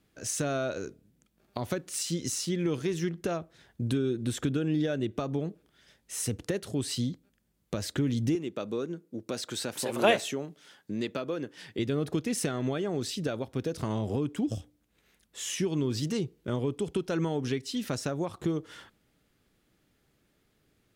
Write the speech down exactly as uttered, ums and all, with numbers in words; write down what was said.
ça, en fait, si, si le résultat de, de ce que donne l'I A n'est pas bon, c'est peut-être aussi parce que l'idée n'est pas bonne ou parce que sa formulation n'est pas bonne. Et d'un autre côté, c'est un moyen aussi d'avoir peut-être un retour sur nos idées, un retour totalement objectif, à savoir que